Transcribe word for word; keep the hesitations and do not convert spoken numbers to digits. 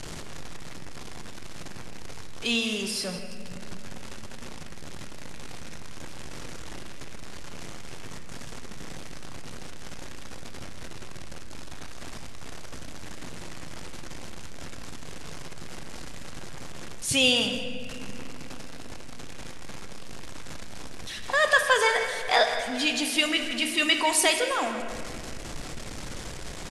Isso. Sim. Ela tá fazendo ela- de, de filme, de filme conceito, não.